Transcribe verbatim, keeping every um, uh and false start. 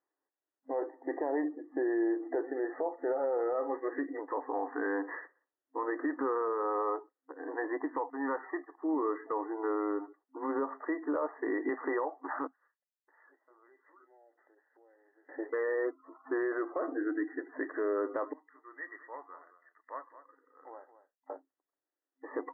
Ouais, si quelqu'un arrive, si t'as fait mes forces, et là, là, moi je me fais limite en ce moment. C'est... Mon équipe, euh, mes équipes sont en tenue vaccine, du coup, euh, je suis dans une loser streak, là, c'est effrayant. Mais c'est le problème des jeux d'équipe, c'est que t'as beau tout donner, des fois, bah, tu peux pas, quoi. Ouais, ouais. Et c'est